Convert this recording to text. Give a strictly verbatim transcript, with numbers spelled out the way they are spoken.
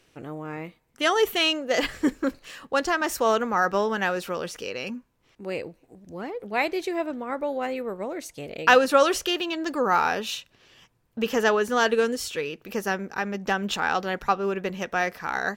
I don't know why. The only thing that one time I swallowed a marble when I was roller skating. Wait, what? Why did you have a marble while you were roller skating? I was roller skating in the garage because I wasn't allowed to go in the street because I'm I'm a dumb child and I probably would have been hit by a car.